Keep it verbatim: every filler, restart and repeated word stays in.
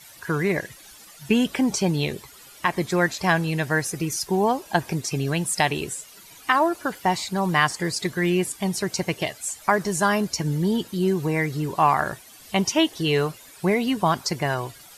Career. Be continued at the Georgetown University School of Continuing Studies. Our professional master's degrees and certificates are designed to meet you where you are and take you where you want to go.